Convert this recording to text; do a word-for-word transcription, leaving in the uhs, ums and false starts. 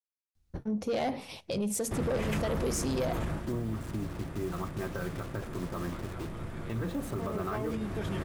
Quanti è? E iniziasti poi a inventare poesie. Tu inizi, sì, sì, la macchinetta del caffè assolutamente sì. E invece il salvadanaio?